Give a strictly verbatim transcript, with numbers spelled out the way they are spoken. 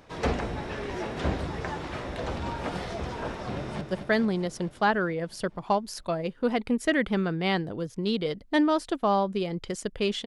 The friendliness and flattery of Serpuhovskoy, who had considered him a man that was needed, and most of all the anticipation